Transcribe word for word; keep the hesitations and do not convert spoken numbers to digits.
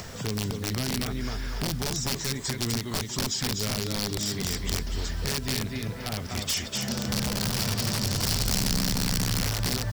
Soluzljivanjima u Bosni i Hercegovini kod susjeda u svijetu. Edin Avdičić.